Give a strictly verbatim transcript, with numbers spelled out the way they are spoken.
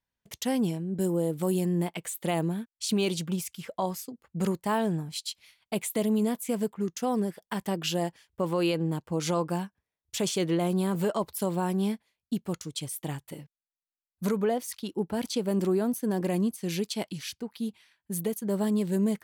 Doświadczeniem były wojenne ekstrema, śmierć bliskich osób, brutalność, eksterminacja wykluczonych, a także powojenna pożoga, przesiedlenia, wyobcowanie i poczucie straty. Wróblewski, uparcie wędrujący na granicy życia i sztuki, zdecydowanie wymyka